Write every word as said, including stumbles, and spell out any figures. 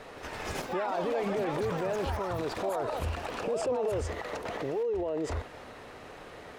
Yeah, I think I can get a good vantage point on this course. Here's some of those woolly ones.